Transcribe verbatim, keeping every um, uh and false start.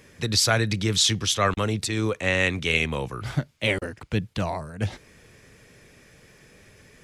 they decided to give superstar money to, and game over. Eric Bedard.